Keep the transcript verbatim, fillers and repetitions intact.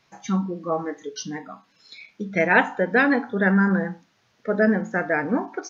ciągu geometrycznego. I teraz te dane, które mamy podane w zadaniu,